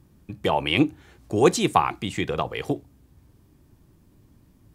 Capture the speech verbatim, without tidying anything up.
表明国际法必须得到维护。